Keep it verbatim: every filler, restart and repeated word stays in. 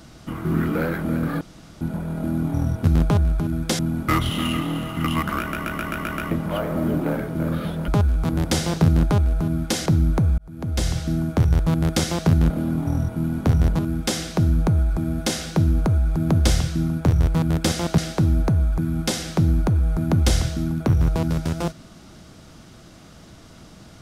Relax. This is a dream. Relax.